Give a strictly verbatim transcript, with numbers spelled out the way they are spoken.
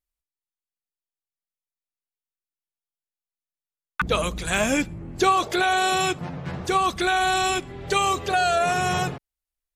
Chocolate! Chocolate! Chocolate! Chocolate!